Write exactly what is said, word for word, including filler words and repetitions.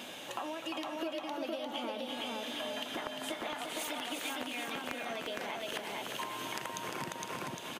I want you to put it on the gamepad. Now, sit down, sit down, get down here, on the gamepad, on the gamepad.